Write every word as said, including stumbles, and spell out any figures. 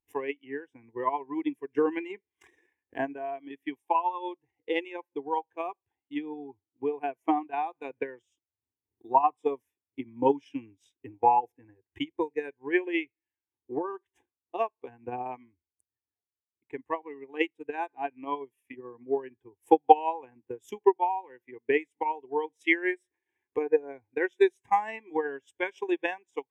for eight years, and we're all rooting for Germany. And um, if you followed any of the World Cup, you will have found out that there's lots of emotions involved in it. People get really worked up, and um, you can probably relate to that. I don't know if you're more into football and the Super Bowl, or if you're baseball, the World Series. But uh, there's this time where special events